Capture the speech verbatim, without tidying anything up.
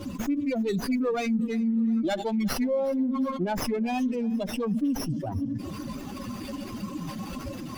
principios del siglo veinte, la Comisión Nacional de Educación Física